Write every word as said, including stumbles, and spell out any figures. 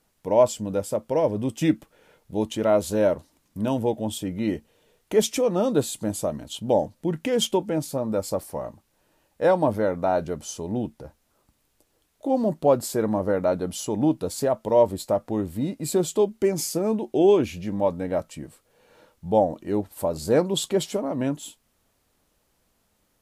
próximo dessa prova, do tipo, vou tirar zero, não vou conseguir, questionando esses pensamentos. Bom, por que estou pensando dessa forma? É uma verdade absoluta? Como pode ser uma verdade absoluta se a prova está por vir e se eu estou pensando hoje de modo negativo? Bom, eu fazendo os questionamentos,